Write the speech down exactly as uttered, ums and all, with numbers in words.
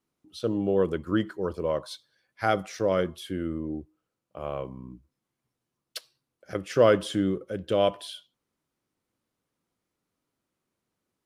some more of the Greek Orthodox have tried to um, have tried to adopt